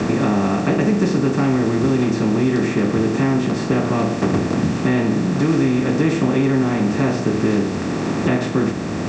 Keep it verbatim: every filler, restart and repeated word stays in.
Uh, I, I think this is the time where we really need some leadership, where the town should step up and do the additional eight or nine tests that the experts